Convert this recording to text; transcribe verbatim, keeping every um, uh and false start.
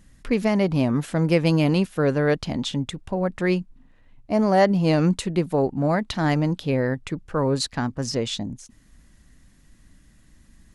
prevented him from giving any further attention to poetry, and led him to devote more time and care to prose compositions.